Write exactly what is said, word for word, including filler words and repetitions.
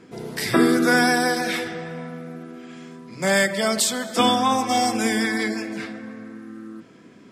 그대 내 곁을 떠나는